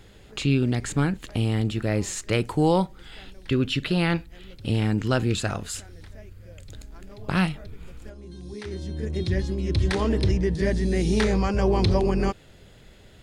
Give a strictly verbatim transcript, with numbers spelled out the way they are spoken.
to you next month, and you guys stay cool, do what you can, and love yourselves. Bye. You couldn't judge me if you wanted, leave the judging to him. I know I'm going on.